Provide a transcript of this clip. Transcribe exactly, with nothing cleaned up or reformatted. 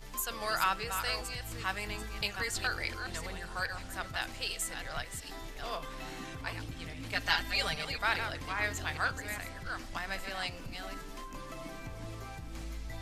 Some more obvious things, having increased heart rate. You know, when your heart picks up that pace and you're like, oh, I, you know, you get that feeling in your body, like, why is my heart racing? Why am I feeling, you know, like,